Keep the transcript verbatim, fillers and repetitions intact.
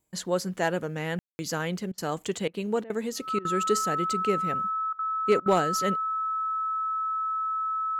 This wasn't that of a man who resigned himself to taking whatever his accusers decided to give him. It was an